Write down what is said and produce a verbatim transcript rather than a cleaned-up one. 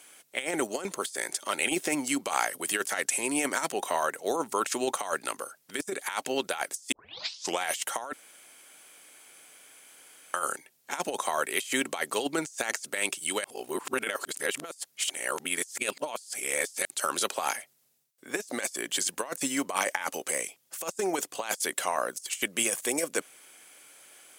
and one percent on anything you buy with your Titanium Apple Card or virtual card number. Visit apple.co slash card. Earn. Apple Card issued by Goldman Sachs Bank U S Terms apply. This message is brought to you by Apple Pay. Fussing with plastic cards should be a thing of the